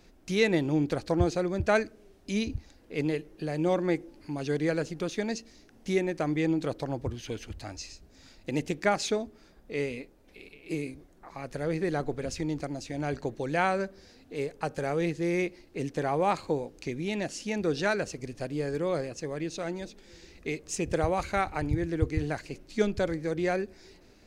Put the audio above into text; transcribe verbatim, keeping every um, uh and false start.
tienen un trastorno de salud mental y en el, la enorme mayoría de las situaciones tiene también un trastorno por uso de sustancias. En este caso, eh, eh, a través de la cooperación internacional COPOLAD, eh, a través del trabajo que viene haciendo ya la Secretaría de Drogas de hace varios años, eh, se trabaja a nivel de lo que es la gestión territorial